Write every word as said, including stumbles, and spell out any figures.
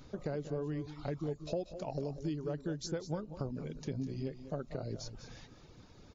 archives where we hydro-pulped all of the records that weren't permanent in the archives.